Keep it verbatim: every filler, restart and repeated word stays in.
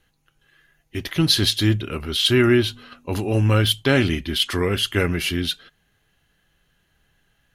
It consisted of a series of almost daily destroyer skirmishes